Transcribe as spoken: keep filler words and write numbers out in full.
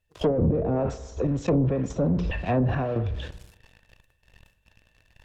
for the arts in Saint Vincent and have